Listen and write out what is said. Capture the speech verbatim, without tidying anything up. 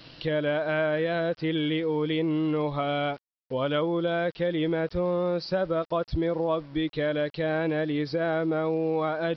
لآيات لأولي النهى ولولا كلمة سبقت من ربك لكان لزاما وأجل